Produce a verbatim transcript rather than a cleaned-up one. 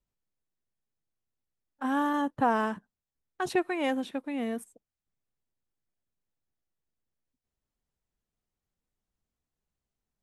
Ah, tá. Acho que eu conheço, acho que eu conheço.